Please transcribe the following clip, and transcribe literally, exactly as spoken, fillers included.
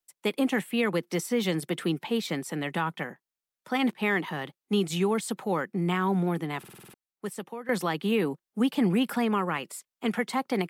that interfere with decisions between patients and their doctor. Planned Parenthood needs your support now more than ever. With supporters like you, we can reclaim our rights and protect and